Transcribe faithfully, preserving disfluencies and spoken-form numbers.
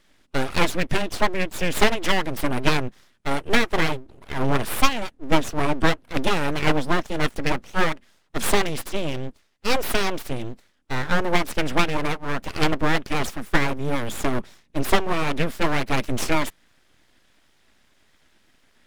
Uh, as we pay tribute to Sonny Jorgensen again, uh, not that I, I want to say it this way, but again, I was lucky enough to be a part of Sonny's team and Sam's team uh, on the Redskins Radio Network and the broadcast for five years. So in some way, I do feel like I can share